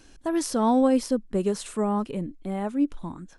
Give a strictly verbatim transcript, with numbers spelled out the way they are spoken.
There is always the biggest frog in every pond.